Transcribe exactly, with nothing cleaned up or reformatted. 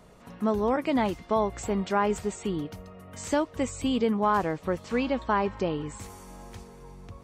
Milorganite bulks and dries the seed. Soak the seed in water for three to five days.